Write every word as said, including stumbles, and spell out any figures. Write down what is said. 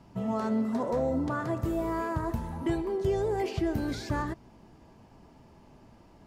Hoàng hậu Ma Gia đứng giữa rừng xa.